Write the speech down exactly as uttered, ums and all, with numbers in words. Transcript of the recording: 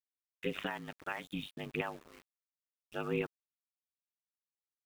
специально праздничный для ужина.